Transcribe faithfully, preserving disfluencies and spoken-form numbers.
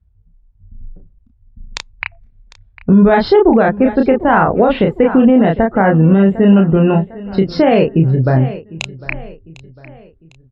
Mbrashebuga keteketa wɔhwɛ Sekudi na Takrazi Mansin no do no kyekyɛ edziban.